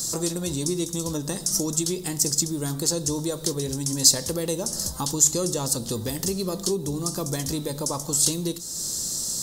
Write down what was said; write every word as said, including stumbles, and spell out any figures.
Variant में ये भी देखने को मिलता है four G B and six G B RAM के साथ, जो भी आपके बजट रेंज में सेट बैठेगा आप उसके और जा सकते हो। बैटरी की बात करूँ, दोनों का बैटरी बैकअप आपको सेम देख